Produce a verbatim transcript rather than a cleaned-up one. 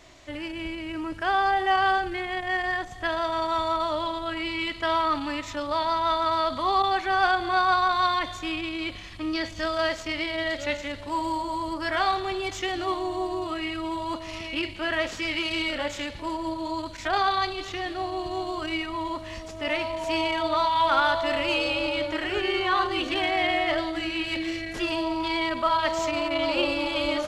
Каля места, ой, там и шла Божа Мати, несла свечечку громничную и просвирочку пшаничную, стректила три, три ангелы, ті не бачили